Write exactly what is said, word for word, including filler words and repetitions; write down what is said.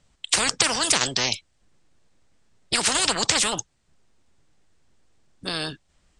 절대로 혼자 안 돼. 이거 부모도 못 해줘. 응.